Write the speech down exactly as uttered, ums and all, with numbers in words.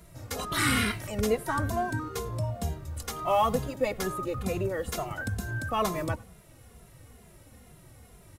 In this envelope, all the key papers to get Katie her star. Follow me. I'm about